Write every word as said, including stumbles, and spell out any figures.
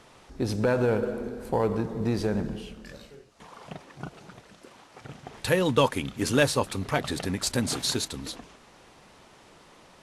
is better for the, these animals. Tail docking is less often practiced in extensive systems.